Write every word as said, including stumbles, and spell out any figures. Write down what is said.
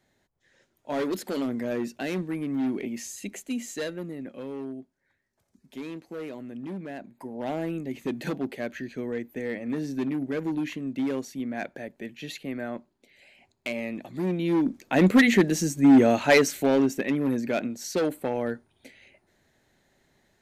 Alright, what's going on, guys? I am bringing you a sixty-seven and oh gameplay on the new map Grind. I get the double capture kill right there, and this is the new Revolution D L C map pack that just came out. And I'm bringing you, I'm pretty sure this is the uh, highest flawless that anyone has gotten so far.